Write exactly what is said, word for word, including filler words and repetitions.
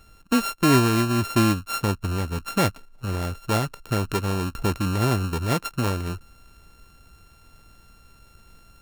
This theory received something of a check when our flock counted only twenty-nine the next morning.